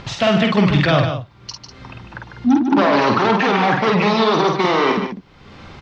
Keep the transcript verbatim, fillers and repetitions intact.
bastante complicado. No, yo creo que más que el vídeo, yo creo que